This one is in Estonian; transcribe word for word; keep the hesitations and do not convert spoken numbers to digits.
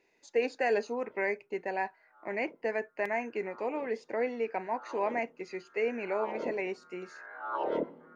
teistele suurprojektidele on ettevõte mänginud olulist rolli ka Maksuameti süsteemi loomisel Eestis.